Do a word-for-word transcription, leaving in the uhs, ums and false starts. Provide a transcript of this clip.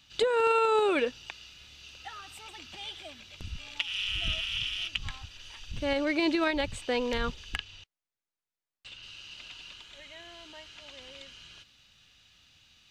Dude! Oh, it smells like bacon. Okay, we're gonna do our next thing now. We're gonna microwave